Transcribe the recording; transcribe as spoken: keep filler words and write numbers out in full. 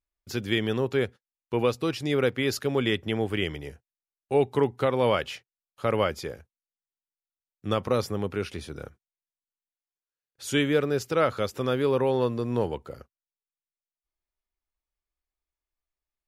тридцать две минуты по восточноевропейскому летнему времени. Округ Карловач, Хорватия. Напрасно мы пришли сюда. Суеверный страх остановил Роланда Новака.